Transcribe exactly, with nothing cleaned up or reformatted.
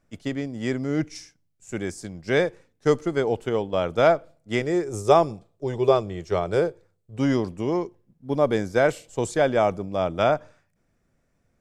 iki bin yirmi üç süresince köprü ve otoyollarda yeni zam uygulanmayacağını duyurdu. Buna benzer sosyal yardımlarla